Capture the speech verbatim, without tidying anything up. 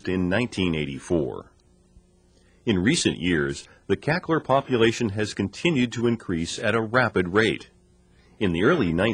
in nineteen eighty-four. In recent years, the cackler population has continued to increase at a rapid rate. In the early nineteen